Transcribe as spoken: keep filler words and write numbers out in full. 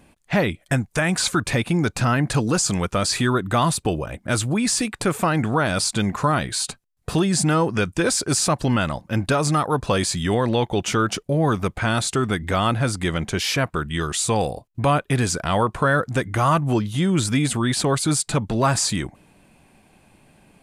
Hey, and thanks for taking the time to listen with us here at Gospel Way as we seek to find rest in Christ. Please know that this is supplemental and does not replace your local church or the pastor that God has given to shepherd your soul. But it is our prayer that God will use these resources to bless you